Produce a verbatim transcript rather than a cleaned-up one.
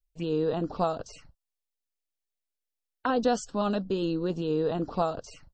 you and quote. I just wanna be with you and quote.